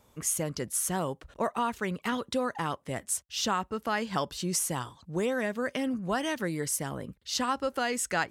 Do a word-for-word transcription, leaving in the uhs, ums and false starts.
scented soap, or offering outdoor outfits, Shopify helps you sell. Wherever and whatever you're selling, Shopify's got